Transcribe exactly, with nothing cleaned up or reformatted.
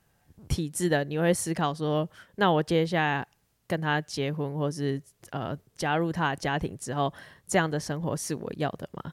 体制的，你会思考说，那我接下来跟他结婚，或是呃加入他的家庭之后，这样的生活是我要的吗？